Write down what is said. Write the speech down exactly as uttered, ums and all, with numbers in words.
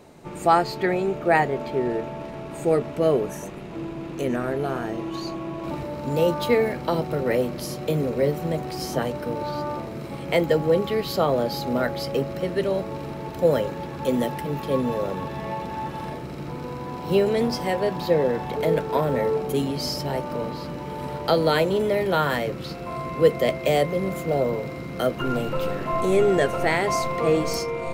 fostering gratitude for both in our lives. Nature operates in rhythmic cycles, and the winter solace marks a pivotal point in the continuum. Humans have observed and honored these cycles, aligning their lives with the ebb and flow of nature. In the fast-paced